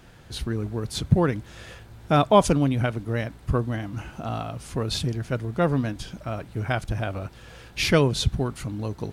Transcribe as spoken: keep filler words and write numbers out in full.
is really worth supporting. Uh, often when you have a grant program uh, for a state or federal government, uh, you have to have a show of support from local